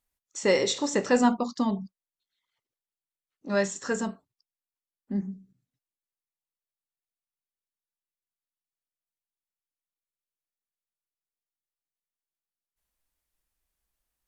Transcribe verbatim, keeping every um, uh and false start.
C'est, je trouve que c'est très important. Ouais, c'est très important.